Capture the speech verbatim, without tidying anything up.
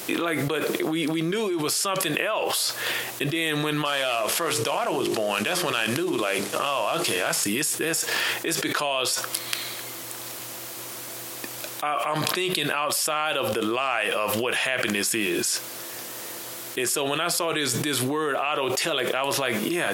like, but we, we knew it was something else. And then when my uh, first daughter was born, that's when I knew, like, oh, okay, I see. It's it's, it's because I, I'm thinking outside of the lie of what happiness is. And so when I saw this this word autotelic, I was like, yeah,